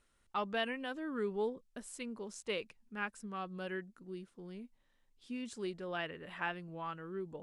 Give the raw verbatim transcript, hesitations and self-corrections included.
I'll bet another ruble, a single stake, Maximov muttered gleefully, hugely delighted at having won a ruble.